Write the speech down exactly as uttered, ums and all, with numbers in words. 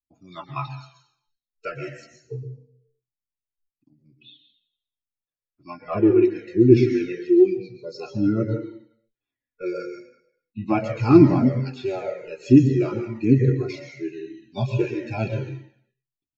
Nummer acht. Da geht's. Wenn man gerade über die katholische Religion über Sachen hört, äh, die Vatikanbank hat ja jahrzehntelang Geld gewaschen für die Mafia in Italien.